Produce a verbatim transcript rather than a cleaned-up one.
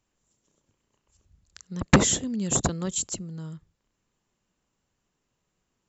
напиши мне что ночь темна